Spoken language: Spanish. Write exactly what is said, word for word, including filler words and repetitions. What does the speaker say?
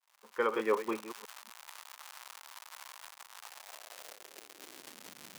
que lo que yo fui.